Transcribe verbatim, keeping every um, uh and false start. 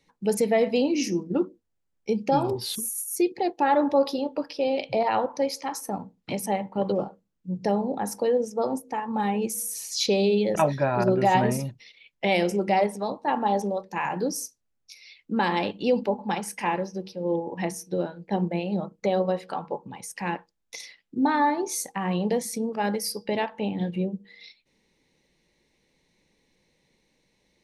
Você vai vir em julho, então Isso. se prepara um pouquinho porque é alta estação, essa época do ano. Então as coisas vão estar mais cheias, os Salgadas, lugares, né? é, os lugares vão estar mais lotados, mas, e um pouco mais caros do que o resto do ano também. O hotel vai ficar um pouco mais caro, mas ainda assim vale super a pena, viu?